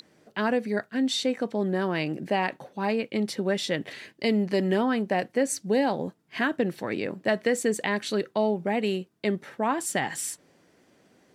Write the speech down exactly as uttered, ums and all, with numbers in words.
out of your unshakable knowing, that quiet intuition, and the knowing that this will happen for you, that this is actually already in process.